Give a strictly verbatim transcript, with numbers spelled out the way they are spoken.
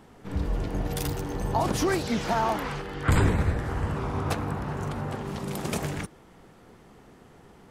I'll treat you, pal.